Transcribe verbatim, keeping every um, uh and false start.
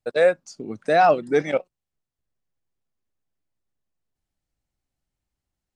ثلاث وبتاع والدنيا.